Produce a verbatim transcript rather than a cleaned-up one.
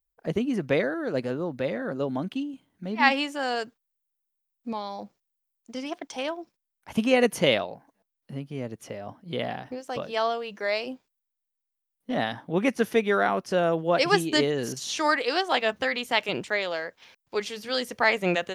I think he's a bear, like a little bear, or a little monkey, maybe? Yeah, he's a small Did he have a tail? I think he had a tail. I think he had a tail, yeah. He was, like, but... yellowy gray. Yeah, we'll get to figure out uh, what it was he the is. Short. It was like a thirty second trailer, which was really surprising that this